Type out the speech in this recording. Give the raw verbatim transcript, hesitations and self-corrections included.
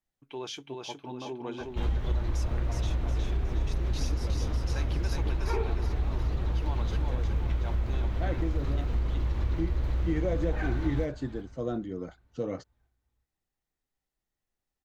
dolaşıp dolaşıp dolaşıp duracak kadar insan sen kime satıyorsun? Kim alacak? Yaptığı herkes ihracat ihraç edilir falan diyorlar sonra.